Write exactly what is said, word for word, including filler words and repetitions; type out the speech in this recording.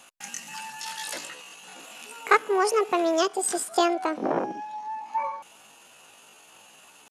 Как можно поменять ассистента?